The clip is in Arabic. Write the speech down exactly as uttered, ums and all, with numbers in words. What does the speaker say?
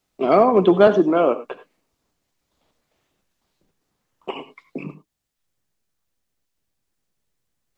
اه، ما توجعش دماغك.